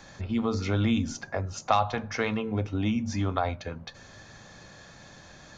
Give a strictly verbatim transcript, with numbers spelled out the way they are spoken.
He was released and started training with Leeds United.